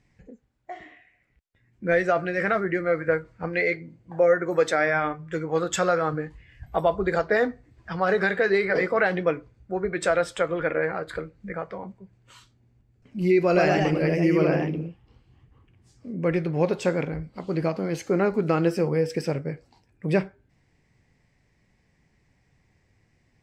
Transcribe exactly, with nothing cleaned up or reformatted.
Guys आपने देखा ना वीडियो में, अभी तक हमने एक बर्ड को बचाया जो कि बहुत अच्छा लगा हमें। अब आपको दिखाते हैं हमारे घर का एक, एक और एनिमल, वो भी बेचारा स्ट्रगल कर रहा है आजकल। दिखाता हूँ आपको, ये वाला एनिमल है, ये वाला एनिमल, बट ये तो बहुत अच्छा कर रहा है। आपको दिखाता हूँ, इसको ना कुछ दाने से हो गया इसके सर पे। रुक जा,